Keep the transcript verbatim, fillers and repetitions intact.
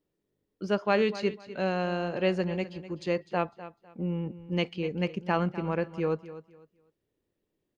zahvaljujući, uh, rezanju nekih budžeta, m, neki, neki talenti morati od